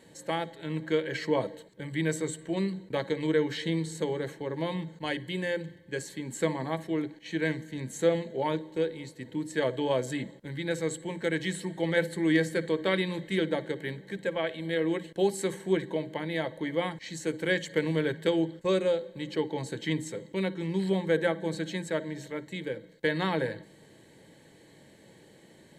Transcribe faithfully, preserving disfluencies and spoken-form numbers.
stat încă eșuat. Îmi vine să spun, dacă nu reușim să o reformăm, mai bine desfințăm ANAF-ul și reînființăm o altă instituție a doua zi. Îmi vine să spun că Registrul Comerțului este total inutil dacă prin câteva e-mail-uri poți să furi compania cuiva și să treci pe numele tău fără nicio consecință. Până când nu vom vedea consecințe administrative, penale,